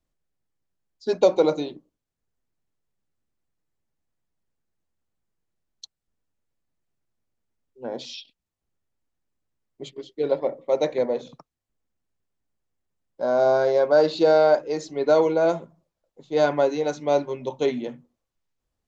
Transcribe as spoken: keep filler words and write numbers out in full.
ستة وثلاثين. ماشي. مش مشكلة، ف- فاتك يا باشا. آه يا باشا، اسم دولة فيها مدينة اسمها البندقية.